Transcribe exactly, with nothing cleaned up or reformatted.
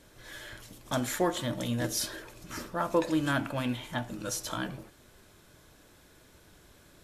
Unfortunately, that's probably not going to happen this time.